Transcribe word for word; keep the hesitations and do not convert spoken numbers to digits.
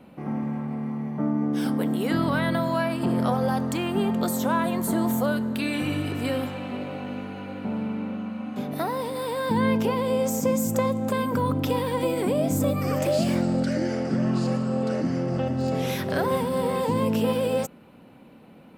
When you went away, all I did was trying to forgive you. Äge hissistet en gång jag visste inte.